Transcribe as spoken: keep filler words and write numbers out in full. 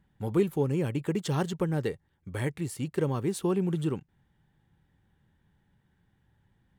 Mobile ஃபோனை அடிக்கடி charge பண்ணாத, பேட்டரி சீக்கிரமாவே சோலி முடிஞ்சுரும்.